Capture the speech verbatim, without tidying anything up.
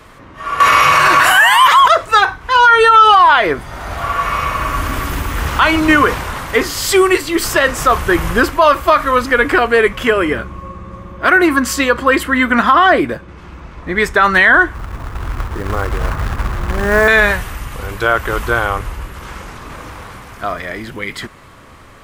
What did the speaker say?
How the hell are you alive? I knew it. As soon as you said something, this motherfucker was gonna come in and kill you. I don't even see a place where you can hide. Maybe it's down there? Be my guy. Eh. When in doubt, go down. Oh yeah, he's way too...